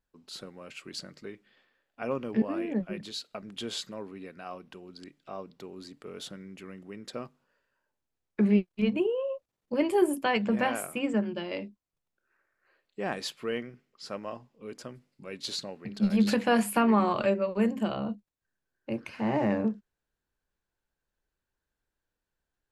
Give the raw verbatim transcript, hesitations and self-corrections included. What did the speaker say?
so much recently. I don't know why. I Mm. just I'm just not really an outdoorsy outdoorsy person during winter. Really? Winter's like the best Yeah. season though. Yeah, spring, summer, autumn, but it's just not winter. I You just prefer can't really. summer over winter. Okay.